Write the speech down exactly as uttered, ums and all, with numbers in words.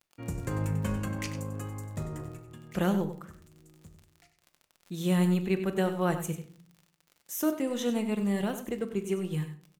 Пролог. Я не преподаватель. Сотый уже, наверное, раз предупредил я.